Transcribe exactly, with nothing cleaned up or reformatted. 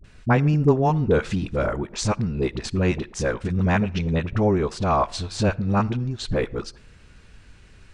I mean the wander fever which suddenly displayed itself in the managing and editorial staffs of certain London newspapers.